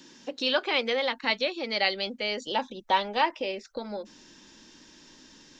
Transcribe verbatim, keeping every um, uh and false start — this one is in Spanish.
Aquí lo que venden en la calle generalmente es la fritanga, que es como